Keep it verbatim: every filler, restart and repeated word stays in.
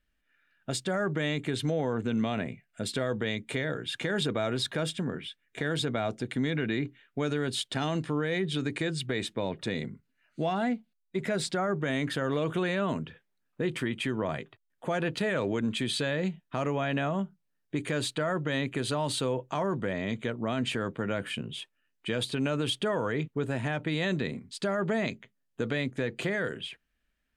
A Star Bank is more than money. A Star Bank cares, cares about its customers, cares about the community, whether it's town parades or the kids' baseball team. Why? Because Star Banks are locally owned. They treat you right. Quite a tale, wouldn't you say? How do I know? Because Star Bank is also our bank at Ronshare Productions. Just another story with a happy ending. Star Bank, the bank that cares.